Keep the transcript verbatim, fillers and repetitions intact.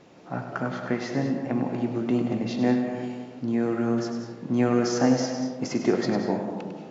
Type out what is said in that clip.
Kraishnan M O E Building and National Neuro Neuroscience Institute of Singapore.